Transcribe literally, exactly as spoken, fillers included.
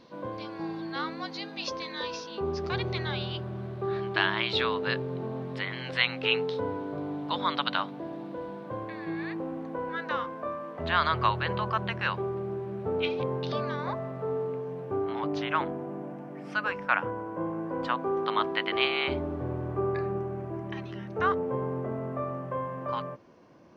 でも何も準備してないし疲れてない？大丈夫、全然元気。ご飯食べた？ううん、まだ。じゃあなんかお弁当買ってくよ。え、いいの？もちろん、すぐ行くからちょっと待っててね。うん、ありがとう。